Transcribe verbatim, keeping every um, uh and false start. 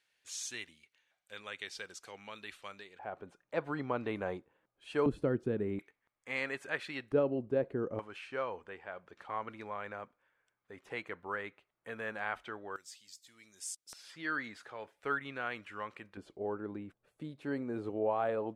city. And like I said, it's called Monday Funday. It happens every Monday night. Show starts at eight. And it's actually a double-decker of a show. They have the comedy lineup. They take a break. And then afterwards, he's doing this series called thirty-nine Drunk and Disorderly, featuring this wild